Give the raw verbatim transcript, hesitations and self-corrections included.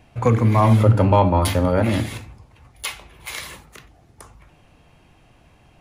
Con cầm mom, con cầm mom bảo xem mà cái này.